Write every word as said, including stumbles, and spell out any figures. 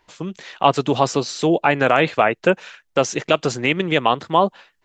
Also du hast also so eine Reichweite, dass ich glaube, das nehmen wir manchmal.